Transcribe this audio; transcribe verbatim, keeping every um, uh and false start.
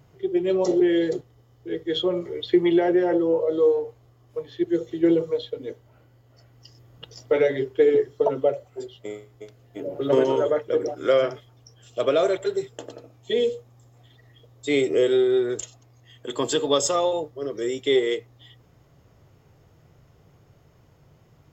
que tenemos de, de que son similares a, lo, a los municipios que yo les mencioné, para que esté con la parte de eso. Por lo menos la, parte la, la, la palabra, alcalde. Sí. Sí, el, el consejo pasado, bueno, pedí que